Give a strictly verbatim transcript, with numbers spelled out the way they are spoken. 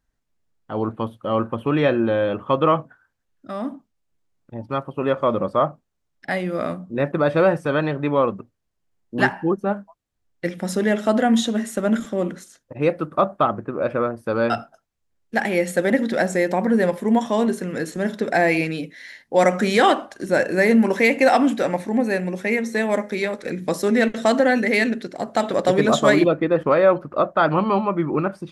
او الفاص او الفاصوليا ال- الخضراء. اه. هي اسمها فاصوليا خضراء صح؟ ايوه اه. اللي هي بتبقى شبه السبانخ دي برضه. لا، والكوسه. الفاصوليا الخضراء مش شبه السبانخ خالص. هي بتتقطع بتبقى شبه السبانخ. آه، لا، هي السبانخ بتبقى زي تعبر زي مفرومة خالص. الم- السبانخ بتبقى يعني ورقيات زي زي الملوخية كده. اه مش بتبقى مفرومة زي الملوخية، بس هي ورقيات. الفاصوليا الخضراء اللي هي اللي بتتقطع بتبقى طويلة بتبقى طويله شوية. كده شويه وبتتقطع، المهم هما بيبقوا نفس